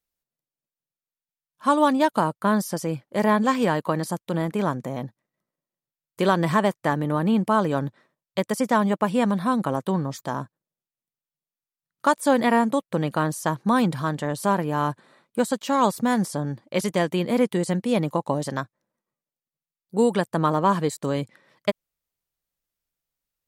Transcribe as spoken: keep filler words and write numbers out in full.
Haluan jakaa kanssasi erään lähiaikoina sattuneen tilanteen. Tilanne hävettää minua niin paljon, että sitä on jopa hieman hankala tunnustaa. Katsoin erään tuttuni kanssa Mindhunter-sarjaa, jossa Charles Manson esiteltiin erityisen pienikokoisena. Googlettamalla vahvistui,